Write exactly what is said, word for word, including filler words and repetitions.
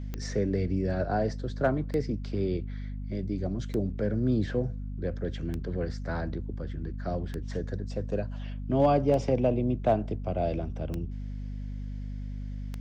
celeridad a estos trámites y que eh, digamos que un permiso de aprovechamiento forestal, de ocupación de cauce, etcétera, etcétera, no vaya a ser la limitante para adelantar un